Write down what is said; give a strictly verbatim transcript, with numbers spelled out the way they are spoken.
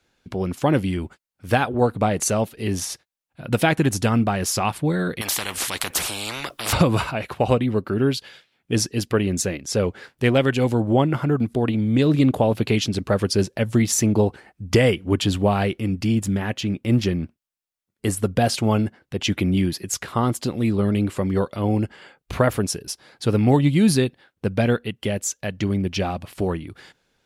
people in front of you, that work by itself is uh, the fact that it's done by a software instead of like a team of high quality recruiters is is pretty insane. So they leverage over one hundred forty million qualifications and preferences every single day, which is why Indeed's matching engine is the best one that you can use. It's constantly learning from your own preferences. So the more you use it, the better it gets at doing the job for you.